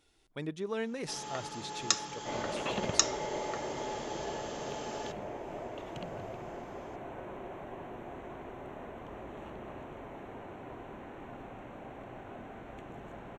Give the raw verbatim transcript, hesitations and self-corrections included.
When did you learn this? Asked his chief, dropping his feet.